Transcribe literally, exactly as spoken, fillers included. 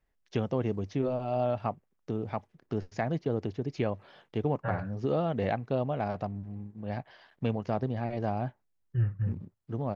Trường tôi thì buổi trưa ờ, học từ học từ sáng tới chiều rồi từ trưa tới chiều, thì có một À, khoảng giữa để ăn cơm á là tầm mười hai mười một giờ tới mười hai giờ á. ừ, ừ. Ừ, đúng rồi.